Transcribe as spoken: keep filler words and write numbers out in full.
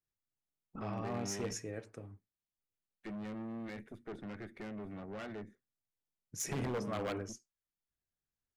Ah, sí es donde cierto. tenían estos personajes que eran los nahuales, Sí, que los eran nahuales.